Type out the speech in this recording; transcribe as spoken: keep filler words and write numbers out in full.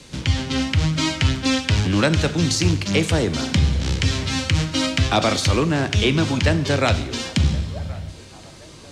noranta punt cinc F M. A Barcelona, ema vuitanta Ràdio.